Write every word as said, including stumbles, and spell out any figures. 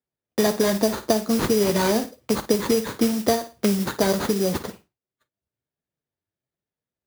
La planta está considerada especie extinta en estado silvestre.